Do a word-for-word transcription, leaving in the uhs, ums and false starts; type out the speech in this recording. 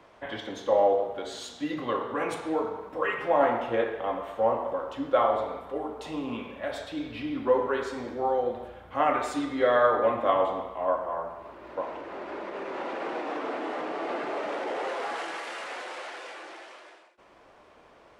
Just installed the Spiegler Rennsport brake line kit on the front of our two thousand fourteen S T G Road Racing World Honda C B R one thousand R R front.